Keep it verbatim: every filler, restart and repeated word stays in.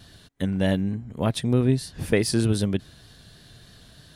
and then watching movies. Faces was in between.